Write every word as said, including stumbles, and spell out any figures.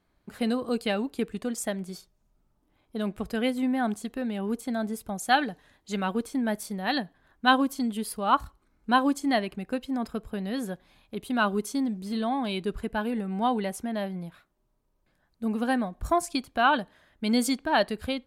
créneau au cas où qui est plutôt le samedi. Et donc pour te résumer un petit peu mes routines indispensables, j'ai ma routine matinale, ma routine du soir, ma routine avec mes copines entrepreneuses et puis ma routine bilan et de préparer le mois ou la semaine à venir. Donc vraiment, prends ce qui te parle, mais n'hésite pas à te créer